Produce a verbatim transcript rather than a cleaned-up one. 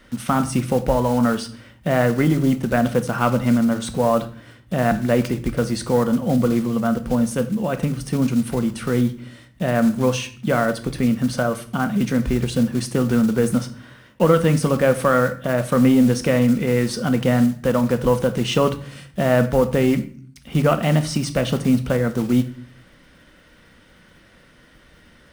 fantasy football owners uh, really reap the benefits of having him in their squad um, lately, because he scored an unbelievable amount of points. That I think it was two hundred forty-three um, rush yards between himself and Adrian Peterson, who's still doing the business. Other things to look out for uh, for me in this game is, and again, they don't get the love that they should, uh, but they he got N F C Special Teams Player of the Week.